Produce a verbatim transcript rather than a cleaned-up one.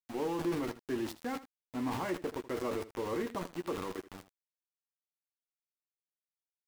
Володимир Целістяк намагається показати з колоритом і подробицями.